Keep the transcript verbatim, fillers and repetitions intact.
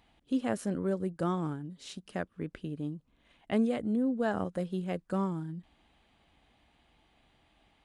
"He hasn't really gone," she kept repeating, and yet knew well that he had gone.